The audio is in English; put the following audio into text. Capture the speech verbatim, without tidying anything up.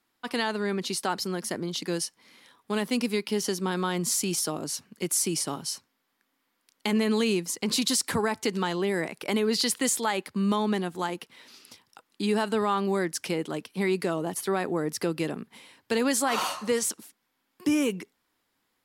Walking out of the room and she stops and looks at me and she goes, when I think of your kisses, my mind seesaws. It's seesaws. And then leaves. And she just corrected my lyric. And it was just this like moment of like, you have the wrong words, kid. Like, here you go. That's the right words. Go get them. But it was like this big